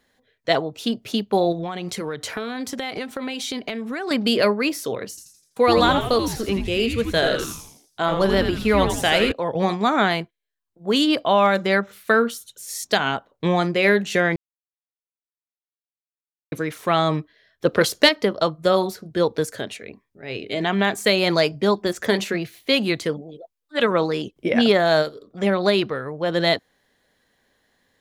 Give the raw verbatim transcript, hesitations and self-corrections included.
that will keep people wanting to return to that information and really be a resource for a lot of folks who engage with us, uh, whether that be here on site or online. We are their first stop on their journey from the perspective of those who built this country, right? And I'm not saying like built this country figuratively, literally yeah. via their labor, whether that